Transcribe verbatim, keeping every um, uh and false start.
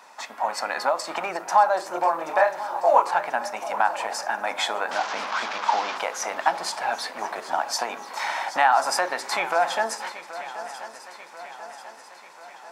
Two points on it as well, so you can either tie those to the bottom of your bed or tuck it underneath your mattress and make sure that nothing creepy crawly gets in and disturbs your good night's sleep. Now, as I said, there's two versions.